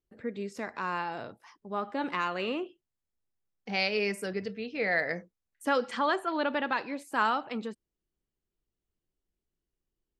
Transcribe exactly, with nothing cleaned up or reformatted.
producer of Welcome, Allie. Hey, so good to be here. So tell us a little bit about yourself and just